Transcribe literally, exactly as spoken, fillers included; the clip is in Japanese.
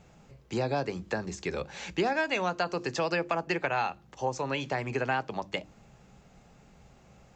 ビアガーデン行ったんですけど、ビアガーデン終わった後ってちょうど酔っ払ってるから、放送のいいタイミングだなと思って。